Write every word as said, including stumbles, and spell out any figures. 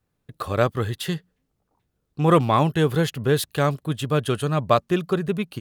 ଖରାପ ରହିଛି? ମୋର ମାଉଣ୍ଟ ଏଭରେଷ୍ଟ ବେସ୍ କ୍ୟାମ୍ପକୁ ଯିବା ଯୋଜନା ବାତିଲ କରିଦେବି କି?